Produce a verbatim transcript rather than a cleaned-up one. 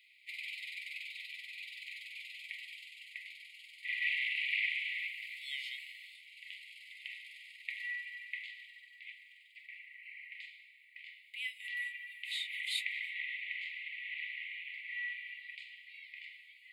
Bienvenue sur